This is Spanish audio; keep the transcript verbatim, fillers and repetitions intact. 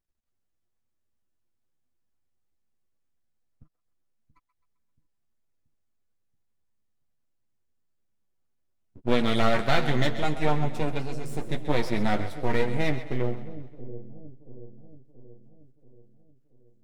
Bueno, la verdad, yo me he planteado muchas veces este tipo de escenarios. Por ejemplo,